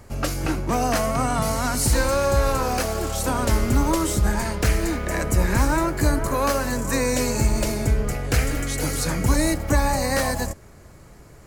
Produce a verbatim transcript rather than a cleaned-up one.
Все, что нам нужно, это алкоголь и дым, чтоб забыть про это.